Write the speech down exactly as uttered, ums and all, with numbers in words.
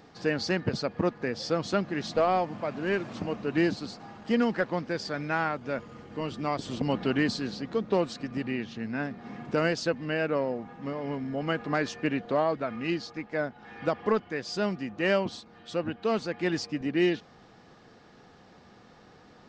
Tenho sempre essa proteção. São Cristóvão, padroeiro dos motoristas, que nunca aconteça nada com os nossos motoristas e com todos que dirigem, né? Então esse é o primeiro o momento mais espiritual, da mística, da proteção de Deus sobre todos aqueles que dirigem.